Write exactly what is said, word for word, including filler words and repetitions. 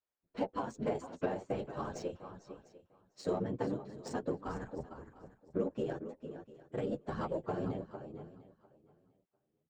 Peppa's best birthday party. Suomen tänut Satu Karhu. Lukijat Riitta Havokainen.